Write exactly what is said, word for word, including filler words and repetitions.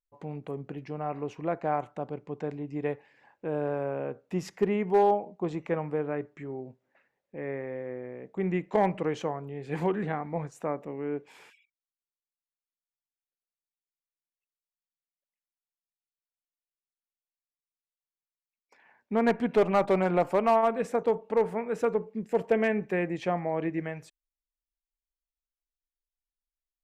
appunto imprigionarlo sulla carta per potergli dire eh, ti scrivo così che non verrai più. Eh, quindi contro i sogni, se vogliamo, è stato... eh, Non è più tornato nella... fa- No, è stato, profo- è stato fortemente, diciamo, ridimensionato.